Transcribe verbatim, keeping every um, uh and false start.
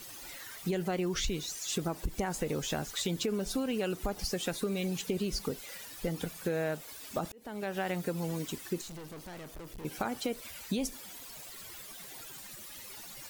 El va reuși și va putea să reușească și în ce măsură el poate să-și asume niște riscuri, pentru că atât angajarea în câmpul muncii cât și dezvoltarea propriei afaceri este